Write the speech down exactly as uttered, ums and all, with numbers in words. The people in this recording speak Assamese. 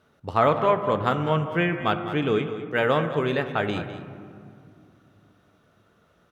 ভাৰতৰ প্ৰধানমন্ত্ৰীৰ মাতৃলৈ প্ৰেৰণ কৰিলে শাৰী